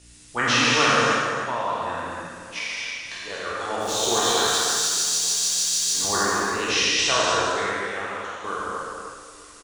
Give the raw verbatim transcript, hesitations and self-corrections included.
When she went, Paul and together called the sorceress in order that they should tell her where the young were.